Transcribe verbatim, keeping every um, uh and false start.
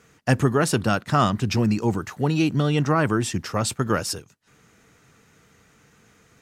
at Progressive dot com to join the over twenty-eight million drivers who trust Progressive.